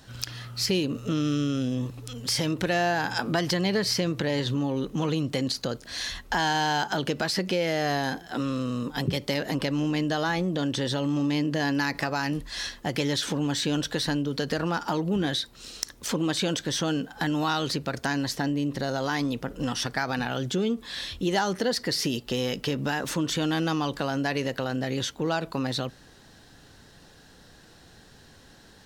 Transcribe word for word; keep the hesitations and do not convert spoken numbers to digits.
Sí, mm, sempre... Valjanera sempre és molt, molt intens tot. Uh, el que passa que um, en, aquest, en aquest moment de l'any doncs és el moment d'anar acabant aquelles formacions que s'han dut a terme, algunes formacions que són anuals i per tant estan dintre de l'any i per, no s'acaben ara al juny, i d'altres que sí, que, que va, funcionen amb el calendari de calendari escolar, com és el